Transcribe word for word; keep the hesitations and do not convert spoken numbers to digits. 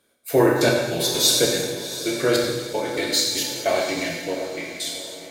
For example, suspend the present or against discharging employees.